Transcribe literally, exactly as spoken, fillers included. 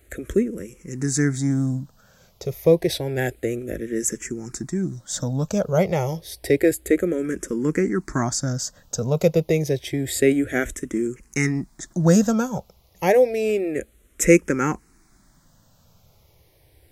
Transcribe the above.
completely. It deserves you to focus on that thing that it is that you want to do. So look at right now, take a, take a moment to look at your process, to look at the things that you say you have to do, and weigh them out. I don't mean take them out